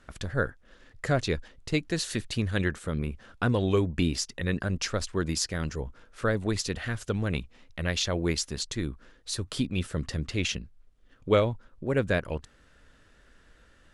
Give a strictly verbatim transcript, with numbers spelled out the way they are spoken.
To her, Katya, take this fifteen hundred from me. I'm a low beast and an untrustworthy scoundrel, for I've wasted half the money, and I shall waste this too, so keep me from temptation. Well, what of that ult-